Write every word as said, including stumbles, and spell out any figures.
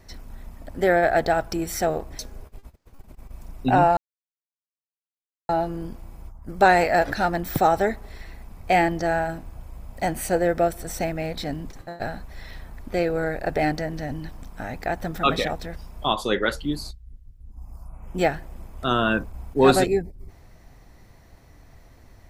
they're adoptees. So mm-hmm. uh, um, by a common father, and uh, and so they're both the same age, and uh, they were abandoned, and I got them from okay. a shelter. Oh, so like rescues? Yeah. Uh, what How was about it? you?